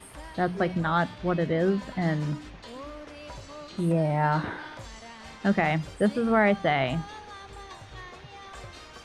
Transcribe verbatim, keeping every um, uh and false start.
that's like not what it is, and yeah. Okay, this is where I say